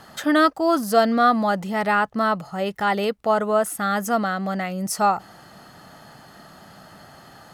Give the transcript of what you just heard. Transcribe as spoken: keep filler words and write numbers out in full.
कृष्णको जन्म मध्यरातमा भएकाले पर्व साँझमा मनाइन्छ।